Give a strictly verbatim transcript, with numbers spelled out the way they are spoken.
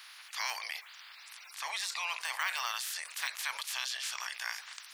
Come on with me. So we just going up there regular to see, take temperatures and shit like that.